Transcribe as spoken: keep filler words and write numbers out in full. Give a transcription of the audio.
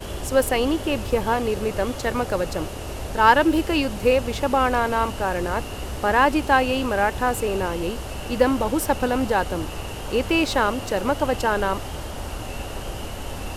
स्वसैनिकेभ्यः निर्मितं चर्मकवचम्। प्रारम्भिकयुद्धे विषबाणानां कारणात् पराजितायै मराठासेनायै इदं बहुसफलं जातम्। एतेषां चर्मकवचानां